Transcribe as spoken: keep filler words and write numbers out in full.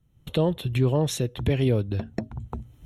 Importante durant cette période.